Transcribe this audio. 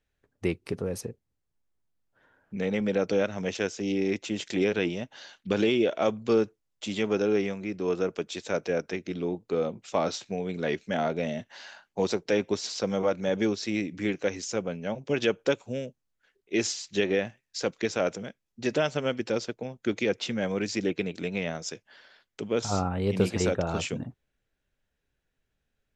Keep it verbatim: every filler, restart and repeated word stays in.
देख के तो ऐसे। नहीं नहीं, मेरा तो यार हमेशा से ये चीज क्लियर रही है। भले ही अब चीजें बदल गई होंगी दो हज़ार पच्चीस आते आते, कि लोग फास्ट मूविंग लाइफ में आ गए हैं। हो सकता है कुछ समय बाद मैं भी उसी भीड़ का हिस्सा बन जाऊं, पर जब तक हूं इस जगह सबके साथ में, जितना समय बिता सकूं, क्योंकि अच्छी मेमोरीज ही लेके निकलेंगे यहाँ से, तो बस हाँ ये तो इन्हीं के सही साथ कहा खुश हूं। आपने।